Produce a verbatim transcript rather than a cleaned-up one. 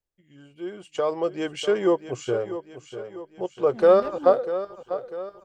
yüzde yüz çalma diye bir şey yokmuş yani. Mutlaka ha, ha,